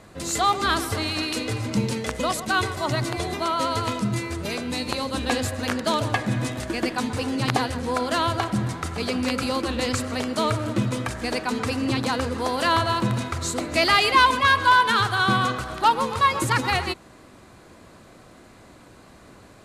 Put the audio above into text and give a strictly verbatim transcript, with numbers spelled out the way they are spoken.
Son así los campos de Cuba, en medio del esplendor que de campiña y alborada, que en medio del esplendor que de campiña y alborada, surque la ira una tonada con un mensaje de